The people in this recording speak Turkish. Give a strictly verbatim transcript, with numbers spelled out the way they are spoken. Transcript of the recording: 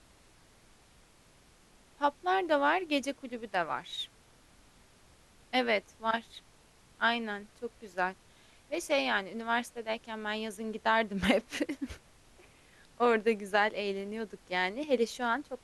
Pub'lar da var, gece kulübü de var. Evet, var. Aynen, çok güzel. Ve şey yani üniversitedeyken ben yazın giderdim hep. Orada güzel eğleniyorduk yani. Hele şu an çok